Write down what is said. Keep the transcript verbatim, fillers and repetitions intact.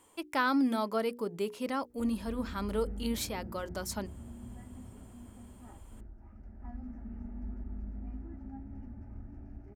काम नगरेको देखेर उनीहरू हाम्रो ईर्ष्या गर्दछन्।